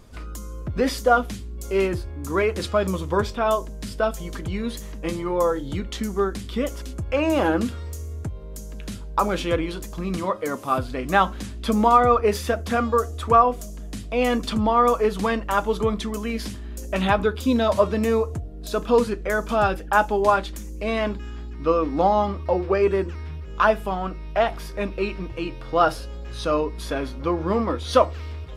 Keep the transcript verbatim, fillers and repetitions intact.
This stuff is great. It's probably the most versatile stuff you could use in your YouTuber kit. And I'm gonna show you how to use it to clean your AirPods today. Now, tomorrow is September twelfth, and tomorrow is when Apple's going to release and have their keynote of the new supposed AirPods, Apple Watch, and the long-awaited iPhone X and eight and eight Plus, so says the rumors. So,